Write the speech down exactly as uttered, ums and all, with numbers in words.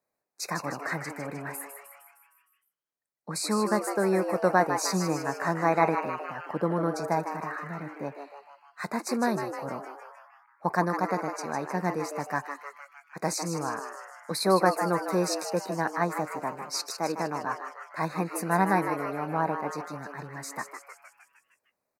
近頃感じております。お正月という言葉で新年が考えられていた子供の時代から離れて、二十歳前の頃、他の方たちはいかがでしたか。私にはお正月の形式的な挨拶だのしきたりだのが大変つまらないものに思われた時期がありました。